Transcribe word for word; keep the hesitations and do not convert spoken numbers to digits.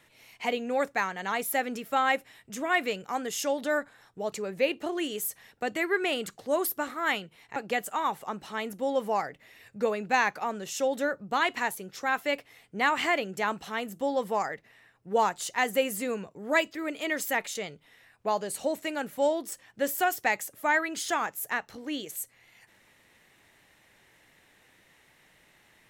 Heading northbound on I seventy-five, driving on the shoulder while to evade police, but they remained close behind as it gets off on Pines Boulevard. Going back on the shoulder, bypassing traffic, now heading down Pines Boulevard. Watch as they zoom right through an intersection. While this whole thing unfolds, the suspects firing shots at police.